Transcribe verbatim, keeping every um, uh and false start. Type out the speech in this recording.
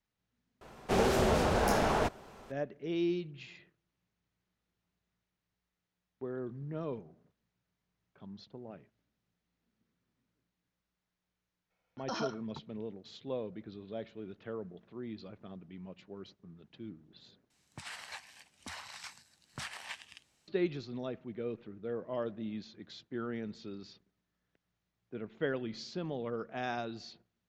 That age where no comes to life. My children must have been a little slow because it was actually the terrible threes I found to be much worse than the twos. Stages in life we go through, there are these experiences that are fairly similar as